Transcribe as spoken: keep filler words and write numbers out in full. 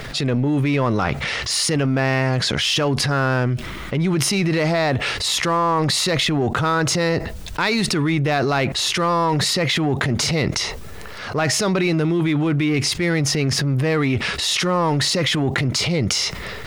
watching a movie on like Cinemax or Showtime, and you would see that it had strong sexual content. I used to read that like strong sexual content. Like somebody in the movie would be experiencing some very strong sexual content.